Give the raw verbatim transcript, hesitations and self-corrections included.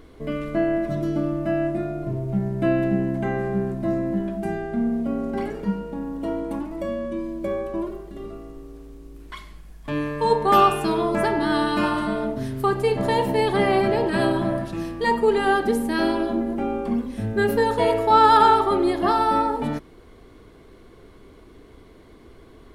Du sable me ferait croire au mirage.